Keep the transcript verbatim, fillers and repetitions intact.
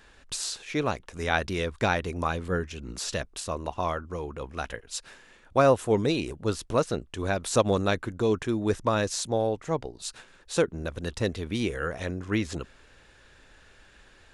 She liked the idea of guiding my virgin steps on the hard road of letters, while for me it was pleasant to have someone I could go to with my small troubles, certain of an attentive ear and reasonable.